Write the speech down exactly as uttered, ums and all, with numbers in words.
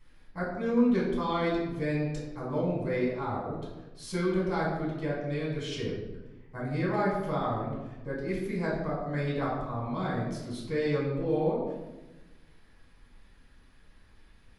At noon, the tide went a long way out so that I could get near the ship, and here I found that if we had but made up our minds to stay on board,